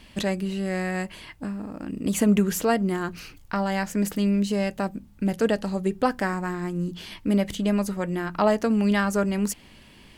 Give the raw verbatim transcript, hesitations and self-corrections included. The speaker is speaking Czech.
řekl, že uh, nejsem důsledná, ale já si myslím, že ta metoda toho vyplakávání mi nepřijde moc vhodná, ale je to můj názor, nemusí.